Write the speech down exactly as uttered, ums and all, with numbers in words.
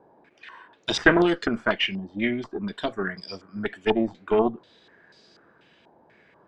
A similar confection is used in the covering of McVitie's Gold.